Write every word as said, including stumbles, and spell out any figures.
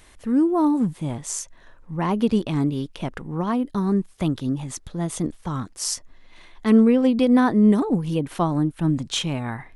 Through all this, Raggedy Andy kept right on thinking his pleasant thoughts, and really did not know he had fallen from the chair.